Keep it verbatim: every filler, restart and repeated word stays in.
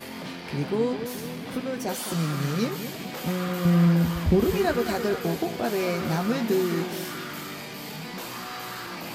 그리고 쿠노자스민님, 음, 보름이라고 다들 오곡밥에 나물들